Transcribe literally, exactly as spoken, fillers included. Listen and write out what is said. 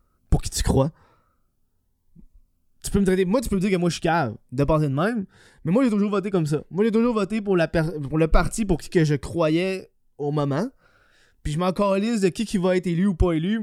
pour qui tu crois. Tu peux me traiter... Moi, tu peux me dire que moi, je suis cave de penser de même, mais moi, j'ai toujours voté comme ça. Moi, j'ai toujours voté pour, la per... pour le parti pour qui que je croyais au moment, puis je m'en calisse de qui qui va être élu ou pas élu.